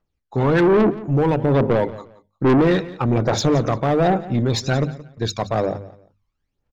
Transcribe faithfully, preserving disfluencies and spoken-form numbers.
Coeu-ho molt a poc a poc, primer amb la cassola tapada i més tard destapada.